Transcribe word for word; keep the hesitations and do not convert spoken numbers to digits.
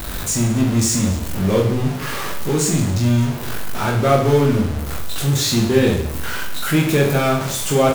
ti B B C lọ́dún, ó sì di agbábọ́ọ̀lù tún ṣe bẹ́ẹ̀. Cricketer Stuart